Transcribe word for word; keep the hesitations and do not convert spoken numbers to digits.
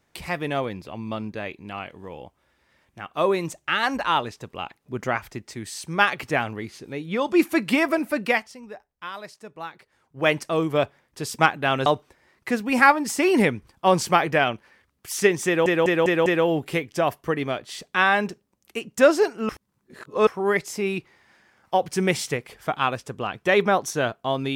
Kevin Owens on Monday Night Raw. Now, Owens and Aleister Black were drafted to SmackDown recently. You'll be forgiven for guessing that Aleister Black went over to SmackDown as well, because we haven't seen him on SmackDown since it all, it, all, it, all, it all kicked off, pretty much. And it doesn't look pretty optimistic for Aleister Black. Dave Meltzer on the